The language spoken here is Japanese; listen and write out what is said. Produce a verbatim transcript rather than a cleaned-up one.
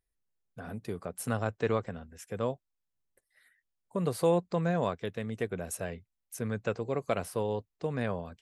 なんていうかつながってるわけなんですけど、今度そーっと目を開けてみてください。つむったところからそーっと目を開